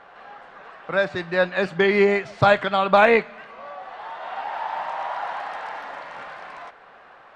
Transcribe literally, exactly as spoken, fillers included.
Presiden S B Y saya kenal baik.